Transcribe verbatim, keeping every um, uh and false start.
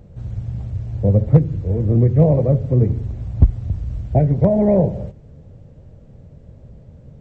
for the principles in which all of us believe. I shall call the roll.